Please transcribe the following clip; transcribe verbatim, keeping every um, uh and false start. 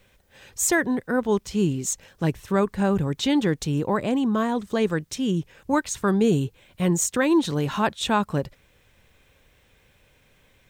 Certain herbal teas, like throat coat or ginger tea or any mild-flavored tea, works for me, and strangely hot chocolate